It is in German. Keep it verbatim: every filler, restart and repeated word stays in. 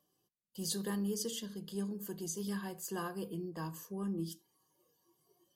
Die sudanesische Regierung wird die Sicherheitslage in Darfur nicht